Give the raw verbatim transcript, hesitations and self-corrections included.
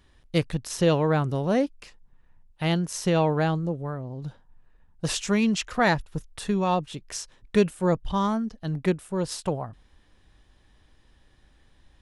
It could sail around the lake and sail around the world. A strange craft with two objects, good for a pond and good for a storm.